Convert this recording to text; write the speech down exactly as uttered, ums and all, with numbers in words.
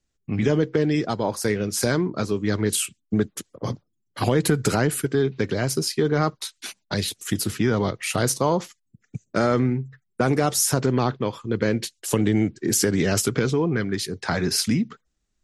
Mhm. Wieder mit Benny, aber auch Zaire Sam. Also wir haben jetzt mit heute drei Viertel der Glasses hier gehabt. Eigentlich viel zu viel, aber scheiß drauf. Ähm, dann gab's, hatte Mark noch eine Band, von denen ist er die erste Person, nämlich Tidal Sleep.